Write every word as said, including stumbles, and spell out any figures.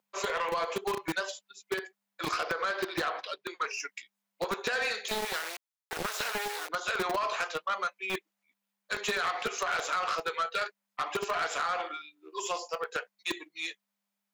يرفع رواتبهم بنفس نسبه الخدمات اللي عم تقدمها الشركه، وبالتالي انت يعني المساله المساله واضحه تماما. انت عم ترفع اسعار خدماتك، عم ترفع اسعار القصص تبعتك مية بالمية.